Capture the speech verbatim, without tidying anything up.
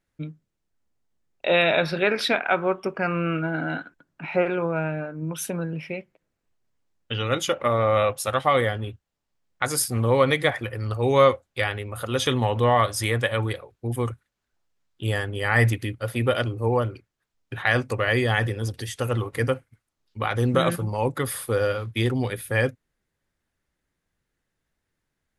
آه، أشغال شقة برضو كان آه، حلو آه، الموسم اللي فات. اشغال شقة بصراحة يعني حاسس ان هو نجح لان هو يعني ما خلاش الموضوع زيادة قوي او اوفر. يعني عادي بيبقى فيه بقى اللي هو ال- الحياة الطبيعية، عادي الناس بتشتغل وكده. وبعدين بقى في مم. المواقف آه، بيرموا إفيهات